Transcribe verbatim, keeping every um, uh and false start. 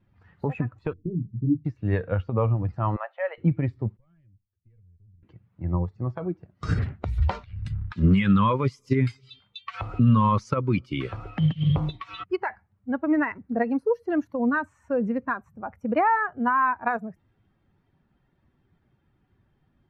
В общем, все перечислили, что должно быть в самом начале, и приступаем к не новости, но события. Не новости, но события. Итак, напоминаем дорогим слушателям, что у нас девятнадцатого октября на разных